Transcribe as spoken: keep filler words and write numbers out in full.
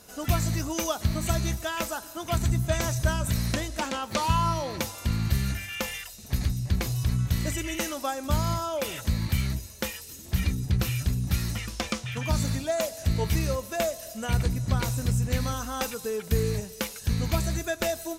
Não gosta de rua, não sai de casa, não gosta de festas, nem carnaval. Esse menino vai mal. Não gosta de ler, ouvir ou ver nada que passe no cinema, rádio ou T V. Não gosta de beber, fumar.